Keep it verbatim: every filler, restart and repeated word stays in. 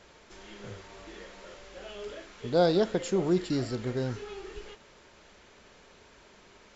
да я хочу выйти из игры